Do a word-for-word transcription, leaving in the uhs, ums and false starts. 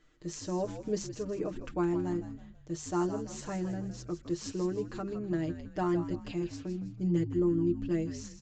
The soft mystery of twilight, the solemn silence of the slowly coming night, dawned at Catherine in that lonely place.